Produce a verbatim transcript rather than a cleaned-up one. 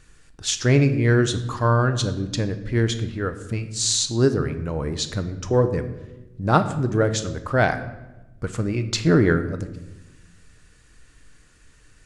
The straining ears of Carnes and Lieutenant Pierce could hear a faint slithering noise coming toward them, not from the direction of the crack, but from the interior of the